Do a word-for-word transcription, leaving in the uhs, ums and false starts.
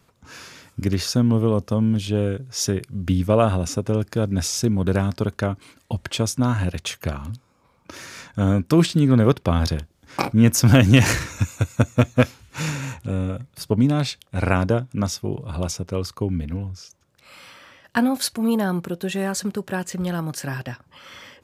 Když jsem mluvil o tom, že jsi bývalá hlasatelka, dnes jsi moderátorka, občasná herečka, to už nikdo neodpáře. Nicméně, vzpomínáš ráda na svou hlasatelskou minulost? Ano, vzpomínám, protože já jsem tu práci měla moc ráda.